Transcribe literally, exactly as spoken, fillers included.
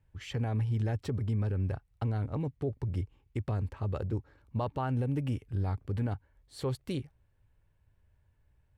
ꯁꯅꯥꯃꯍꯤ ꯂꯥꯠꯆꯕꯒꯤ ꯃꯔꯝꯗ ꯑꯉꯥꯡ ꯑꯃ ꯄꯣꯛꯄꯒꯤ ꯏꯄꯥꯟ ꯊꯥꯕ ꯑꯗꯨ ꯃꯄꯥꯟ ꯂꯝꯗꯒꯤ ꯂꯥꯛꯄꯗꯨꯅ ꯁꯣꯁꯇꯤ